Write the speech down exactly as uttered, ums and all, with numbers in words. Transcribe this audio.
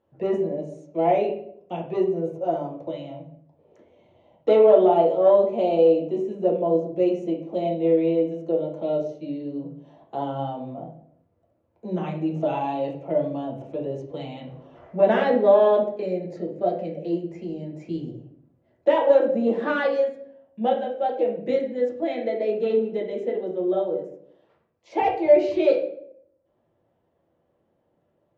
business, right? My business um, plan. They were like, okay, this is the most basic plan there is. It's going to cost you um, ninety-five dollars per month for this plan. When I logged into fucking A T and T, that was the highest motherfucking business plan that they gave me, that they said it was the lowest. Check your shit.